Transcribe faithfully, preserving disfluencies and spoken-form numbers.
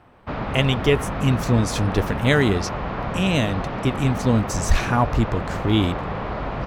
And it gets influence from different areas, and it influences how people create